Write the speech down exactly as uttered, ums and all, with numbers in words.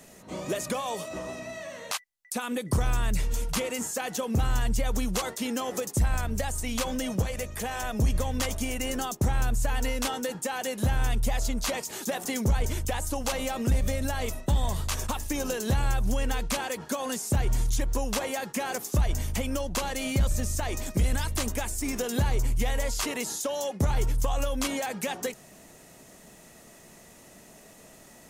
Let's go. Time to grind, get inside your mind. Yeah, we working overtime, that's the only way to climb. We gon' make it in our prime, signing on the dotted line. Cashing checks left and right, that's the way I'm living life. Uh, I feel alive when I got a goal in sight. Chip away, I gotta fight, ain't nobody else in sight. Man, I think I see the light, yeah, that shit is so bright. Follow me, I got the